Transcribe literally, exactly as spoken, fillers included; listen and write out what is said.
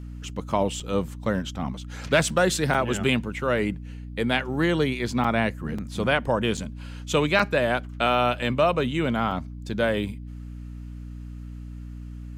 because of Clarence Thomas. That's basically how it was yeah. being portrayed, and that really is not accurate. Mm-hmm. So that part isn't. So we got that. Uh, and, Bubba, you and I today,